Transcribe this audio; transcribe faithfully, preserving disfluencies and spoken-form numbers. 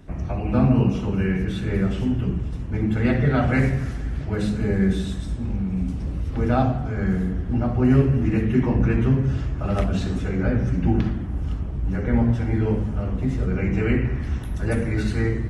Abundando sobre ese asunto, me gustaría que la red pues, eh, fuera eh, un apoyo directo y concreto para la presencialidad en futuro. Ya que hemos tenido la noticia de la I T V, haya que ese